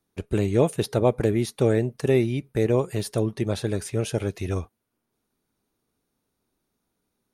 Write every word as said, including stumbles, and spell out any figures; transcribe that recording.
El play-off estaba previsto entre y pero esta última selección se retiró.